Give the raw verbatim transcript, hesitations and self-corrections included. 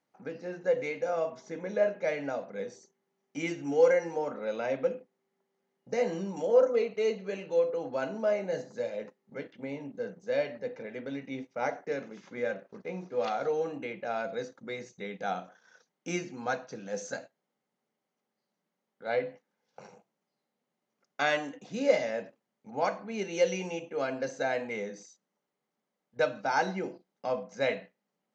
which is the data of similar kind of risk, is more and more reliable, then more weightage will go to one minus Z, which means the Z, the credibility factor which we are putting to our own data, risk-based data, is much lesser, right? And here, what we really need to understand is the value of Z